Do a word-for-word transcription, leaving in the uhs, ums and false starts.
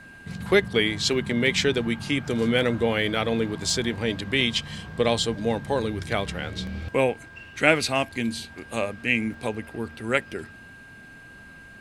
quickly so we can make sure that we keep the momentum going, not only with the city of Huntington Beach, but also more importantly with Caltrans. Well, Travis Hopkins, uh, being the public work director,